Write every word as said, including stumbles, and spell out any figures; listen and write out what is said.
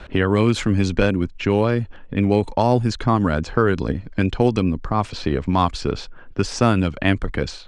He arose from his bed with joy, and woke all his comrades hurriedly, and told them the prophecy of Mopsus, the son of Ampycus.